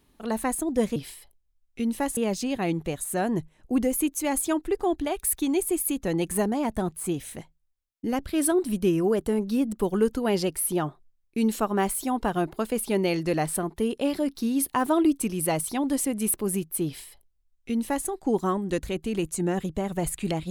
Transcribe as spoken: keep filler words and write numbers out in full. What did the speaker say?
la façon de réagir, une façon de réagir à une personne ou de situations plus complexes qui nécessitent un examen attentif. La présente vidéo est un guide pour l'auto-injection. Une formation par un professionnel de la santé est requise avant l'utilisation de ce dispositif. Une façon courante de traiter les tumeurs hypervascularisées